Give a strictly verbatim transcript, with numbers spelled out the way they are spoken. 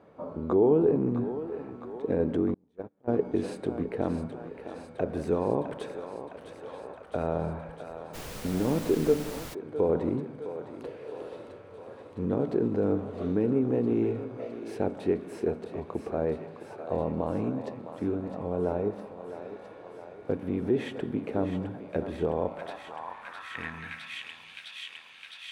goal in uh, doing japa is to become absorbed, uh, not in the body, not in the many, many subjects that occupy our mind during our life, but we wish to become absorbed in